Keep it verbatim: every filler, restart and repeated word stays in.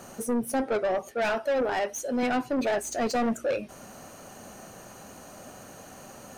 was inseparable throughout their lives, and they often dressed identically.